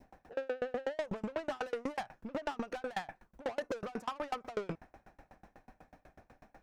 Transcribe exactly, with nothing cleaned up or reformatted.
โอ้เหมือนมึงไม่นอนเลยเนี่ยมึงก็นอนเหมือนกันแหละกูบอกให้ตื่นตอนเช้าไม่ยอมตื่น